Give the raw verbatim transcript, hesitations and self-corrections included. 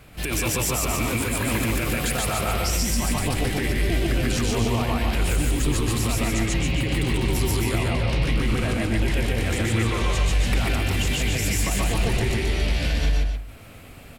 Sensação detectada. Online. Todos os usuários e todos os real. Primeiramente, dez minutos. Grátis.